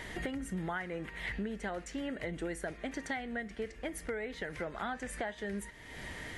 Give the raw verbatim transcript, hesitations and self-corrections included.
things mining. Meet our team, enjoy some entertainment, get inspiration from our discussions.